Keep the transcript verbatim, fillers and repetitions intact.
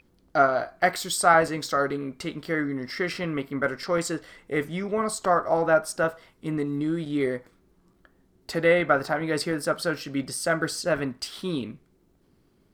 uh, exercising, starting taking care of your nutrition, making better choices. If you want to start all that stuff in the new year, today, by the time you guys hear this episode, should be December seventeenth.